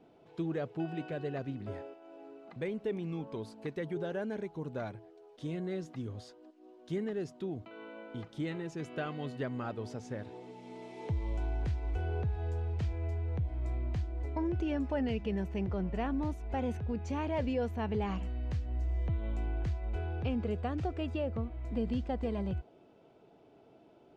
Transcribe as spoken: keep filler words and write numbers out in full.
Lectura pública de la Biblia. veinte minutos que te ayudarán a recordar quién es Dios, quién eres tú y quiénes estamos llamados a ser. Un tiempo en el que nos encontramos para escuchar a Dios hablar. Entre tanto que llego, dedícate a la lectura.